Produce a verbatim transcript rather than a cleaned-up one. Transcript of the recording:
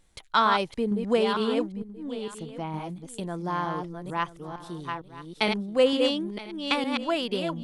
I've been waiting, said Van in a loud, wrathful key, and waiting and waiting